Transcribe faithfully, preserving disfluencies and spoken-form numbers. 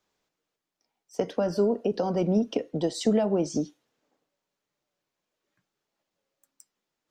Cet oiseau est endémique de Sulawesi.